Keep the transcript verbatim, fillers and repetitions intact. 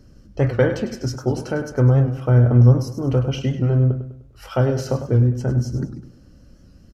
Der Quelltext ist großteils gemeinfrei, ansonsten unter verschiedenen freie Software-Lizenzen.